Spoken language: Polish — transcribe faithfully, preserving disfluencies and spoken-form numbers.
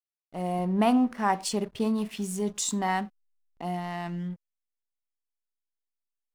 męka, cierpienie fizyczne,